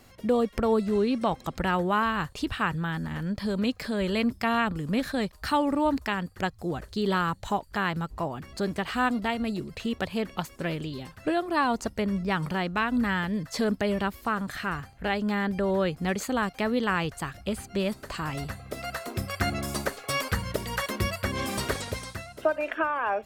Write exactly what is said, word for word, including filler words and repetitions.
โดยโปรยุ้ยบอกกับเราว่าที่ผ่านมานั้นเธอไม่เคยเล่นกล้ามหรือไม่เคยเข้าร่วมการประกวดกีฬาเพาะกายมาก่อนจนกระทั่งได้มาอยู่ที่ประเทศออสเตรเลียเรื่องราวจะเป็นอย่างไรบ้างนั้นเชิญไปรับฟังค่ะรายงานโดยนริศราแก้ววิไลจาก เอส บี เอส ไทยสวัสดีค่ะ